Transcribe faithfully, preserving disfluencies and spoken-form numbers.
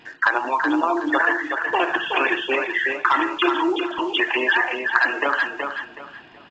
Karena mootummaa bakka bakka kamiyyuu jettee jettee kan daf